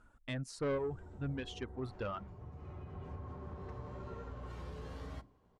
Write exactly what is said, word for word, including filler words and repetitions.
And so the mischief was done.